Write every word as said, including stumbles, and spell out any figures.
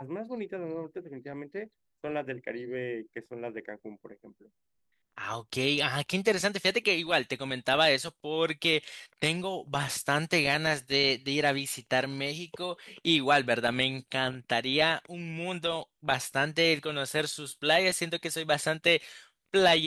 Las más bonitas del norte definitivamente son las del Caribe, que son las de Cancún, por ejemplo. Ah, ok. Ah, qué interesante. Fíjate que igual te comentaba eso porque tengo bastante ganas de, de ir a visitar México. Igual, ¿verdad? Me encantaría un mundo bastante el conocer sus playas. Siento que soy bastante playero